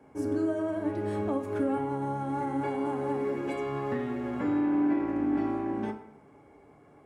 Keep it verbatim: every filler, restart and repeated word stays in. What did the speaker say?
blood of Christ.